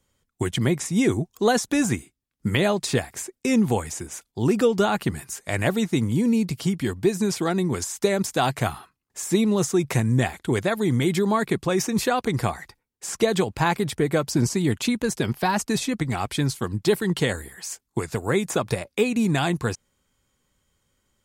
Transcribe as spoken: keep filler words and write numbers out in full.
which makes you less busy. Mail checks, invoices, legal documents, and everything you need to keep your business running with Stamps dot com. Seamlessly connect with every major marketplace and shopping cart. Schedule package pickups and see your cheapest and fastest shipping options from different carriers with rates up to eighty-nine percent.